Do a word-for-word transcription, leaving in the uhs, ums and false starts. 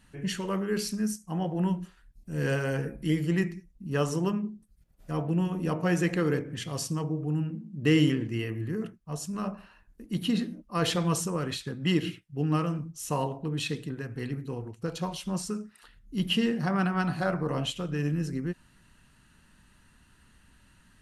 etmiş olabilirsiniz ama bunu e, ilgili yazılım ya bunu yapay zeka üretmiş. Aslında bu bunun değil diyebiliyor. Aslında iki aşaması var işte. Bir, bunların sağlıklı bir şekilde belli bir doğrultuda çalışması. İki, hemen hemen her branşta dediğiniz gibi